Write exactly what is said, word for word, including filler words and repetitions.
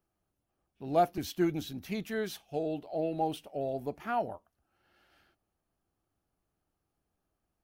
The leftist students and teachers hold almost all the power.